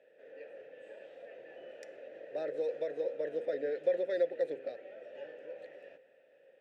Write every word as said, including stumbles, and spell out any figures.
Bardzo, bardzo, bardzo fajne, bardzo fajna pokazówka.